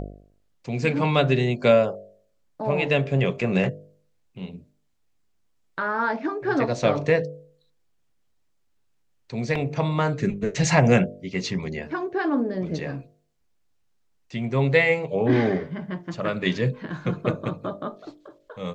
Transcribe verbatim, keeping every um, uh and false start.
동생 편만 들으니까 형에 어. 대한 편이 없겠네. 음. 아, 형편 형제가 싸울 없어. 때 동생 편만 듣는 세상은 이게 질문이야. 형편없는 문제야. 세상. 딩동댕. 오, 잘한다 이제. 어.